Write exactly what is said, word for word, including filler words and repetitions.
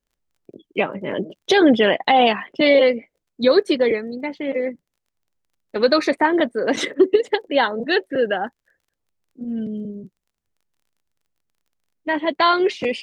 让我想想，政治类，哎呀，这有几个人名，但是怎么都是三个字的，两个字的。嗯，那他当时是